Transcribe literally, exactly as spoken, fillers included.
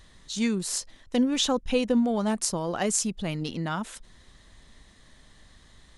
Deuce, then we shall pay them more, that's all. I see plainly enough.